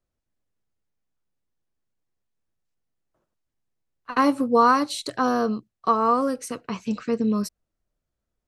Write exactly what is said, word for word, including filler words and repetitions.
I've watched um all except I think for the most